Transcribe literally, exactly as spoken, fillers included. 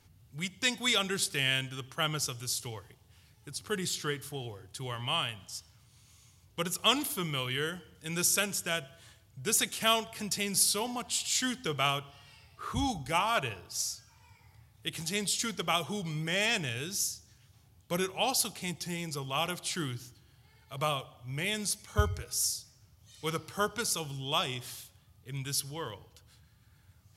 We think we understand the premise of this story. It's pretty straightforward to our minds. But it's unfamiliar in the sense that this account contains so much truth about who God is. It contains truth about who man is, but it also contains a lot of truth about man's purpose, or the purpose of life in this world.